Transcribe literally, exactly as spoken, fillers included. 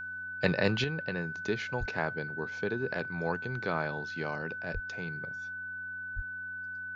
An engine and an additional cabin were fitted at Morgan Giles Yard at Teignmouth.